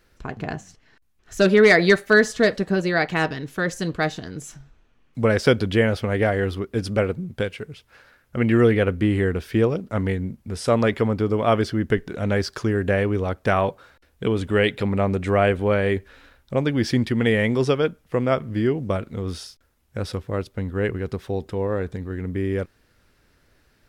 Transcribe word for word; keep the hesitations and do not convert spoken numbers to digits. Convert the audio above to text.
podcast. So here we are. Your first trip to Cozy Rock Cabin. First impressions. What I said to Janice when I got here is it's better than pictures. I mean, you really got to be here to feel it. I mean, the sunlight coming through the... Obviously, we picked a nice clear day. We lucked out. It was great coming down the driveway. I don't think we've seen too many angles of it from that view, but it was... Yeah, so far it's been great. We got the full tour. I think we're going to be at